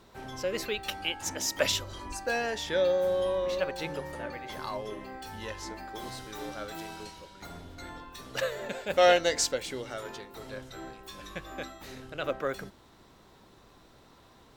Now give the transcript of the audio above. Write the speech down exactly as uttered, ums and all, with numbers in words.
So this week it's a special. Special! We should have a jingle for that, really. Oh, yes, of course we will have a jingle, probably. For our next special, we'll have a jingle, definitely. Another broken